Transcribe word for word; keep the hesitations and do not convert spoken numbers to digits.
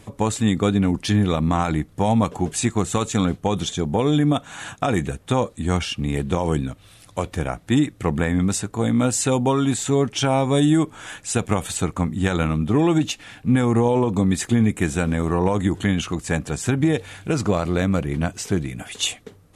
posljednjih godina učinila mali pomak u psihosocijalnoj podršci oboljelima, ali da to još nije dovoljno. O terapiji, problemima sa kojima se oboljeli suočavaju, sa profesorkom Jelenom Drulović, neurologom iz Klinike za neurologiju Kliničkog centra Srbije, razgovarala je Marina Sledinović.